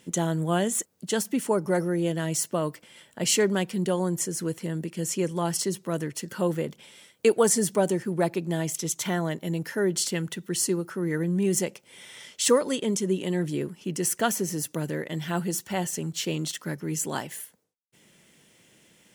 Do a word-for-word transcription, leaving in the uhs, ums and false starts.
Don was. Just before Gregory and I spoke, I shared my condolences with him because he had lost his brother to COVID. It was his brother who recognized his talent and encouraged him to pursue a career in music. Shortly into the interview, he discusses his brother and how his passing changed Gregory's life.